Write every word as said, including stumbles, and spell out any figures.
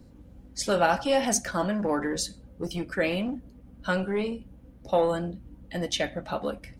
Slovakia has common borders with Ukraine, Hungary, Poland, and the Czech Republic.